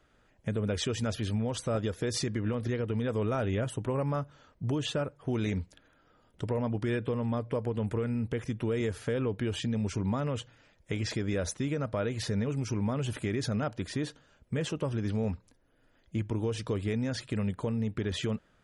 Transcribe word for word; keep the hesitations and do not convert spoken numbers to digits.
Εν τω μεταξύ, ο συνασπισμός θα διαθέσει επιπλέον τρία εκατομμύρια δολάρια στο πρόγραμμα Bouchard Houli. Το πρόγραμμα, που πήρε το όνομά του από τον πρώην παίκτη του έι εφ ελ, ο οποίος είναι μουσουλμάνος, έχει σχεδιαστεί για να παρέχει σε νέους μουσουλμάνους ευκαιρίες ανάπτυξης μέσω του αθλητισμού. Η Υπουργός Οικογένειας και Κοινωνικών Υπηρεσιών